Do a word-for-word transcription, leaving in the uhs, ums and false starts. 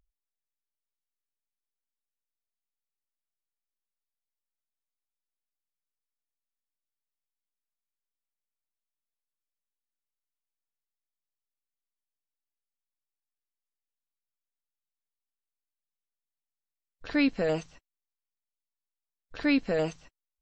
creepeth, creepeth,